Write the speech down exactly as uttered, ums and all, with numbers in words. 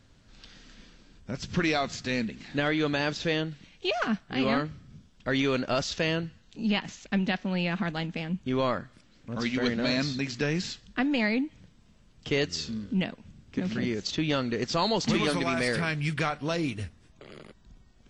That's pretty outstanding. Now, are you a Mavs fan? Yeah, you I am. Are? Are you an Us fan? Yes, I'm definitely a Hardline fan. You are. That's are you with nice. man these days? I'm married. Kids? Mm. No. Good no for kids. you. It's too young to. It's almost too when young to be married. When was the last time you got laid?